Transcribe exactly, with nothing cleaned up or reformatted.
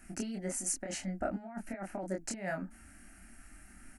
D, the suspicion, but more fearful the doom.